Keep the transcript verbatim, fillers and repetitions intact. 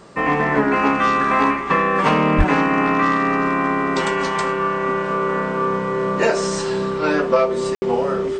Yes, I am Bobby Seymour of